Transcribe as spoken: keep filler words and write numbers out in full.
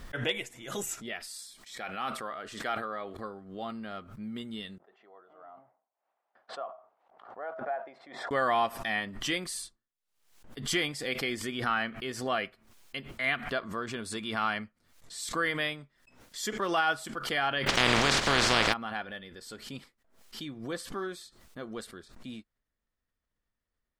Her biggest heels. Yes, she's got an entourage. She's got her uh, her one uh, minion that she orders around. So, right off the bat, these two square off, and Jinx, Jinx, aka Ziggy Heim, is like an amped up version of Ziggy Heim, screaming, super loud, super chaotic, and whispers like, "I'm not having any of this." So he he whispers, not whispers. He